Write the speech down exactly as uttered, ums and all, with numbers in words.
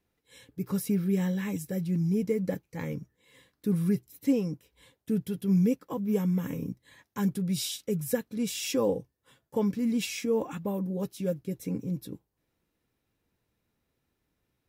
because he realized that you needed that time to rethink, to, to, to make up your mind, and to be sh exactly sure, completely sure about what you are getting into.